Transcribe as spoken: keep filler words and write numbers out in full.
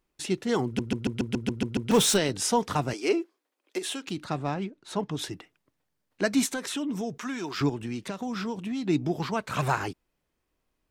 société en deux, deux, deux, deux, deux, deux, deux, possède sans travailler et ceux qui travaillent sans posséder. La distinction ne vaut plus aujourd'hui, car aujourd'hui les bourgeois travaillent.